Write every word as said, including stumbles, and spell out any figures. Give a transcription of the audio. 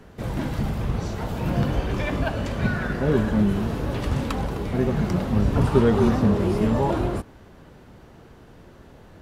はい、ありがとうございます。